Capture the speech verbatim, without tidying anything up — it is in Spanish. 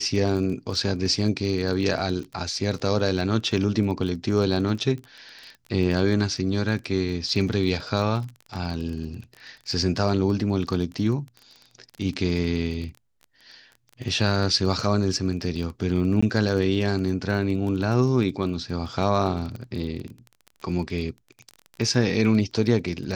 decían, o sea, decían que había al- a cierta hora de la noche, el último colectivo de la noche, eh, había una señora que siempre viajaba al, se sentaba en lo último del colectivo y que ella se bajaba en el cementerio, pero nunca la veían entrar a ningún lado y cuando se bajaba, eh, como que esa era una historia que la